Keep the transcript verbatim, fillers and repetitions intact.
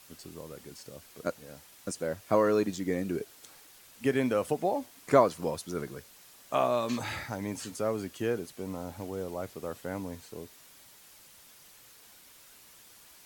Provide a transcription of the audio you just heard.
which is all that good stuff. But uh, yeah, that's fair. How early did you get into it? Get into football? College football specifically. Um, I mean, since I was a kid, it's been a, a way of life with our family. So